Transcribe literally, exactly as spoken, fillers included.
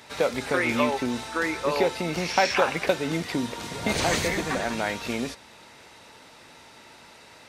up because Great of YouTube. Oh, Great oh. Your team, he's hyped up because of YouTube. He's hyped up because of the M nineteen.